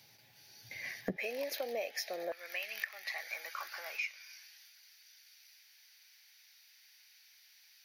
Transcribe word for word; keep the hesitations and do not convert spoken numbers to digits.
Opinions were mixed on the remaining content in the compilation.